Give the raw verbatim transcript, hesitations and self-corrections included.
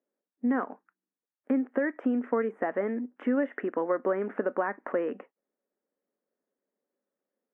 No. In thirteen forty-seven, Jewish people were blamed for the Black Plague.